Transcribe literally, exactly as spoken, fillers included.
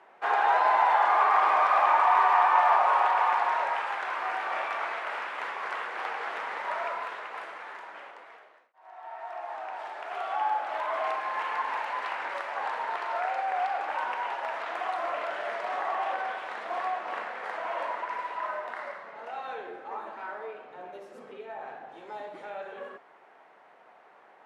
Hello, I'm Harry, and this is Pierre. You may have heard of